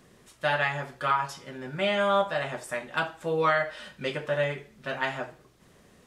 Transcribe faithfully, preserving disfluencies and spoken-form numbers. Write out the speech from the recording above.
that I have got in the mail, that I have signed up for, makeup that I that I have